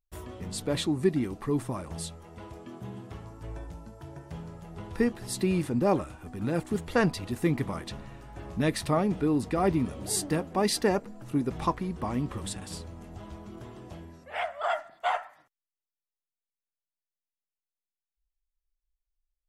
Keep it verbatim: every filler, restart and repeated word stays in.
in special video profiles. Pip, Steve and Ella have been left with plenty to think about. Next time, Bill's guiding them step by step through the puppy buying process.